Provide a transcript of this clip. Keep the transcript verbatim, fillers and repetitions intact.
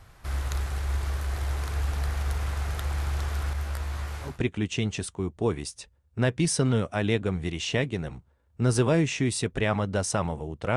Приключенческую повесть, написанную Олегом Верещагиным, называющуюся «Прямо до самого утра»,